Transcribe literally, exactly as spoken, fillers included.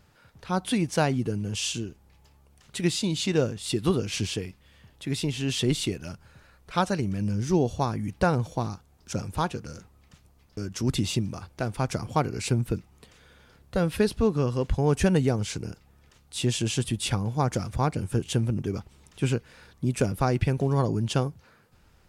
他最在意的呢是这个信息的写作者是谁，这个信息是谁写的，他在里面呢弱化与淡化转发者的呃主体性吧，淡化转化者的身份。但 Facebook 和朋友圈的样式呢，其实是去强化转发者身份的，对吧？就是你转发一篇公众号的文章，